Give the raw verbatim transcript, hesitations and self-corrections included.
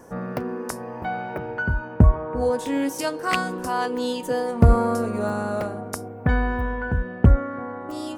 我只想看看你怎么圆。你